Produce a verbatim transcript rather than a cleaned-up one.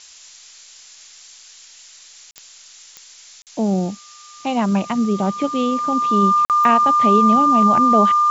Ồ, hay là mày ăn gì đó trước đi, không thì à, tao thấy nếu mà mày muốn ăn đồ